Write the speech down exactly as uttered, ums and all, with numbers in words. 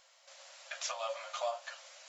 It's eleven o'clock.